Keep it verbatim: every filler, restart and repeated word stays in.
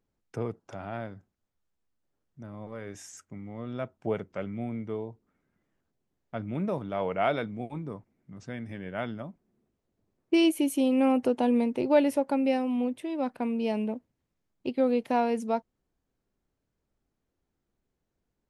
Total. No, es como la puerta al mundo, al mundo laboral, al mundo, no sé, en general, ¿no? Sí, sí, sí, no, totalmente. Igual eso ha cambiado mucho y va cambiando. Y creo que cada vez va